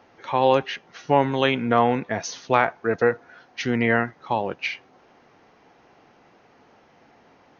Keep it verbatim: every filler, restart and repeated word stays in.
College, formerly known as Flat River Junior College.